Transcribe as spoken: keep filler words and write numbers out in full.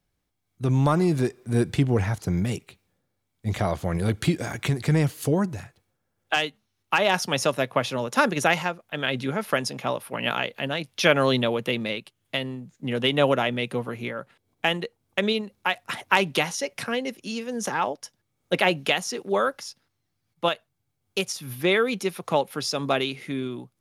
the money that, that people would have to make in California. Like, can can they afford that? I I ask myself that question all the time because I have, I mean, I do have friends in California, I and I generally know what they make, and you know they know what I make over here, and I mean, I I guess it kind of evens out. Like, I guess it works, but it's very difficult for somebody who